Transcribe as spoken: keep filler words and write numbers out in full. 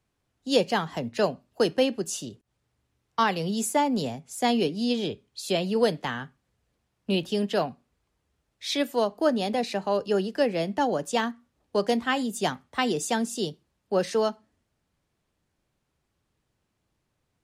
业障很重，会背不起。二零一三年三月一日悬疑问答，女听众：师父，过年的时候有一个人到我家，我跟他一讲，他也相信。我说